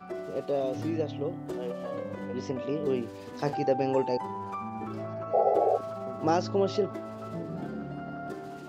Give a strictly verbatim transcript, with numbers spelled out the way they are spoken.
একটা সিরিজ আসলো রিসেন্টলি, ওই খাকি দা বেঙ্গল টাইগার, মাস কমার্শিয়াল